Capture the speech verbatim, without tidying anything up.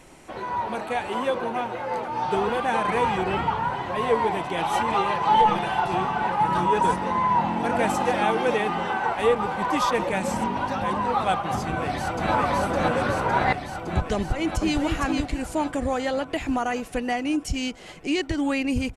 marka iyaguna dawladaha reer Yurub ayay wada gaarsiinayaan iyo madaxtooyada marka sida aawadeed ayay petition-kaas ay ku qaabilsiinayaan dambayntii waxaa mikrofoonka Royal la dhex maray fanaaniintii iyo dadweynihii